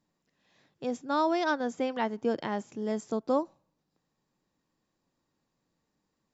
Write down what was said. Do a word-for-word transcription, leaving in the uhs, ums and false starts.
is Norway on the same latitude as Lesotho